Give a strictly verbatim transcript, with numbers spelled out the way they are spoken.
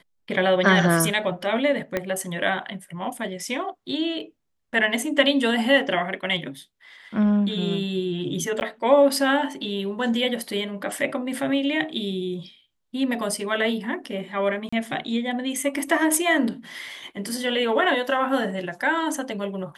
que era la dueña de la Ajá. oficina contable. Después la señora enfermó, falleció, y, pero en ese interín yo dejé de trabajar con ellos Ujú. y hice otras cosas y un buen día yo estoy en un café con mi familia y, y me consigo a la hija, que es ahora mi jefa, y ella me dice, ¿qué estás haciendo? Entonces yo le digo, bueno, yo trabajo desde la casa, tengo algunos